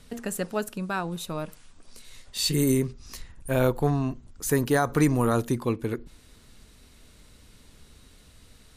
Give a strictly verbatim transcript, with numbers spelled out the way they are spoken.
Cred că se pot schimba ușor. Și uh, cum se încheia primul articol pe